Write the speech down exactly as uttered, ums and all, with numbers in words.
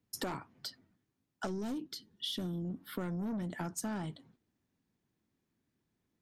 stopped. A light shone for a moment outside.